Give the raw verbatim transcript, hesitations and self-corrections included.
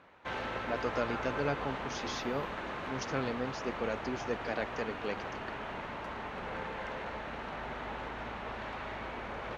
La totalitat de la composició mostra elements decoratius de caràcter eclèctic.